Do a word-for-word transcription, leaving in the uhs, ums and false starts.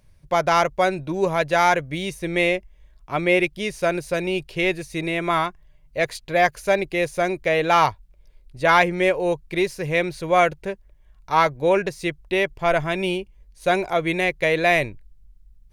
पदार्पण दू हजार बीसमे अमेरिकी सनसनीखेज सिनेमा एक्सट्रैक्शन के सङ्ग कयलाह, जाहिमे ओ क्रिस हेम्सवर्थ आ गोल्डशिफ्टे फरहनी सङ्ग अभिनय कयलनि।